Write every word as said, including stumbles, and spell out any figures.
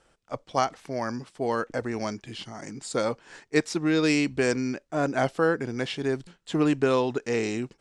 a platform for everyone to shine. So it's really been an effort, an initiative to really build a